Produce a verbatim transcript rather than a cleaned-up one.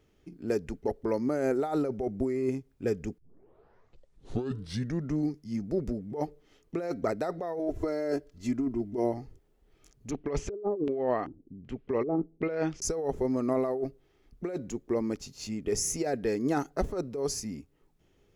le dukpɔkplɔ me la le bɔbɔe le du ƒe dziɖuɖu yi bubu gbɔ kple gbadagbawo ƒe dziɖuɖu gbɔ. Dukplɔsela wɔa dukplɔla kple sewɔƒemenɔlawo kple dukplɔmetsitsi ɖe sia ɖe nya eƒe dɔ si